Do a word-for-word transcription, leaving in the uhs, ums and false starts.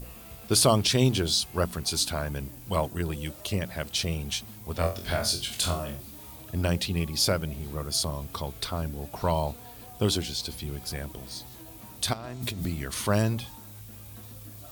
The song Changes references time, and, well, really, you can't have change without the passage of time. In nineteen eighty-seven, he wrote a song called Time Will Crawl. Those are just a few examples. Time can be your friend,